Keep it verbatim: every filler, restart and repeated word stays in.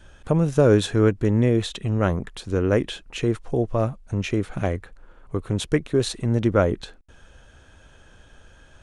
Some of those who had been nearest in rank to the late Chief Pauper and Chief Hag were conspicuous in the debate.